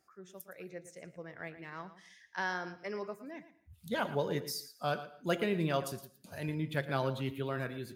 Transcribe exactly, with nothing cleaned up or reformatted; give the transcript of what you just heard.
crucial for agents to implement right now. Um, and we'll go from there. Yeah, well, it's uh, like anything else, it's any new technology, if you learn how to use it